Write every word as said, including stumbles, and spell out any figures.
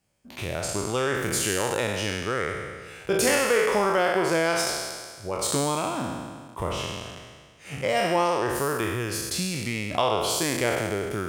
He asked with Larry Fitzgerald and Jim Gray. The Tampa Bay cornerback was asked, "What's going on?" question mark. And while it referred to his team being out of sync after the third